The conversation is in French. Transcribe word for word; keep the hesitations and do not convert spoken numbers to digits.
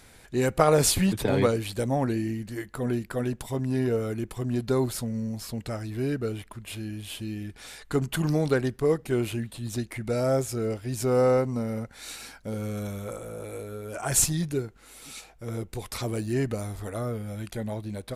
Et euh, par la suite, bon, bah, évidemment, les, les, quand, les, quand les premiers, euh, les premiers D A O sont, sont arrivés, bah, écoute, j'ai, j'ai, comme tout le monde à l'époque, euh, j'ai utilisé Cubase, euh, Reason, euh, euh, Acid. Euh, pour travailler bah, voilà, avec un ordinateur.